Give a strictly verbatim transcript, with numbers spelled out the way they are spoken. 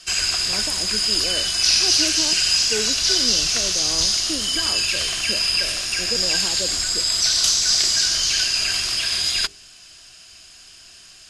然后再来是第二，快推车不是免费的哦，是要给钱的，我就没有花这笔钱。